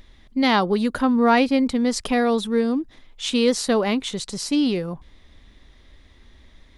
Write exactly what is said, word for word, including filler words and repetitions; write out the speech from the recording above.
Now, will you come right into Miss Carroll's room? She is so anxious to see you."